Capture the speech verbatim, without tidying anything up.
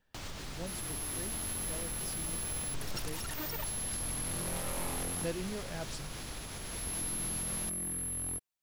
Once with great delicacy and great that in your absence